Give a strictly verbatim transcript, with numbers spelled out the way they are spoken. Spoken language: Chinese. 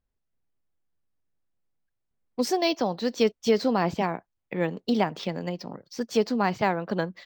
不是那种就是接接触马来西亚人一两天的那种人，是接触马来西亚人可能